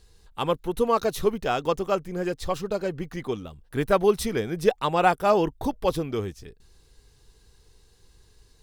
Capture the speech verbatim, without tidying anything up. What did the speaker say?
আমার প্রথম আঁকা ছবিটা গতকাল তিন হাজার ছশো টাকায় বিক্রি করলাম। ক্রেতা বলছিলেন যে আমার আঁকা ওঁর খুব পছন্দ হয়েছে!